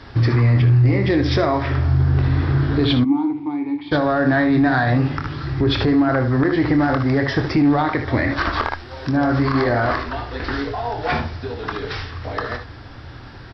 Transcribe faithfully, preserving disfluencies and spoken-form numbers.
to the engine. The engine itself is a modified X L R ninety-nine, which came out of originally came out of the X fifteen rocket plane. Now the uh,